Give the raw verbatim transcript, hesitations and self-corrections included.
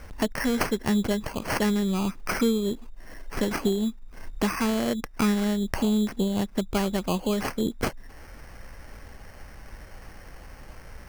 "Accursed and gentle son-in-law, truly," said he, "the hard iron pains me like the bite of a horse-leech.